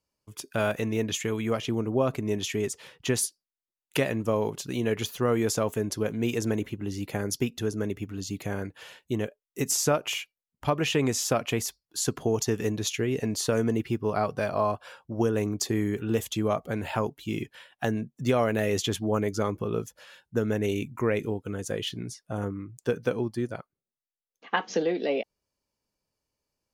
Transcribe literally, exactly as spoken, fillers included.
uh, in the industry, or you actually want to work in the industry, it's just get involved, you know, just throw yourself into it, meet as many people as you can, speak to as many people as you can. You know, it's such, publishing is such a supportive industry, and so many people out there are willing to lift you up and help you. And the R N A is just one example of the many great organizations um, that, that all do that. Absolutely.